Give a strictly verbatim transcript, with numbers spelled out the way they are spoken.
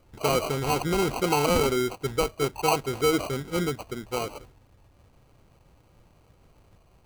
person has many similarities to Doctor Santa's Ocean image compression.